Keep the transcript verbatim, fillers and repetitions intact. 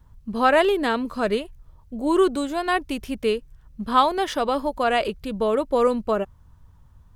ভরালী নামঘরে গুরু দুজনার তিথিতে ভাওনা সবাহ করা একটি বড় পরম্পরা।